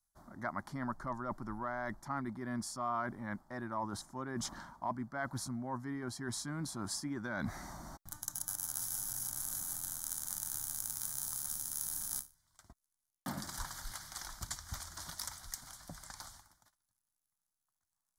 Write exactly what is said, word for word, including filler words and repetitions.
I got my camera covered up with a rag. Time to get inside and edit all this footage. I'll be back with some more videos here soon, so see you then.